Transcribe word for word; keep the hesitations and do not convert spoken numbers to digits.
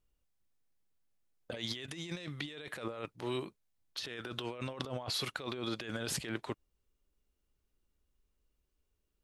Ya yedi yine bir yere kadar, bu şeyde duvarın orada mahsur kalıyordu. Daenerys gelip